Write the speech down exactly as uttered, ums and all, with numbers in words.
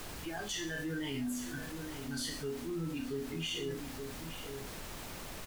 Piace la violenza, ma se qualcuno vi colpisce, vi colpisce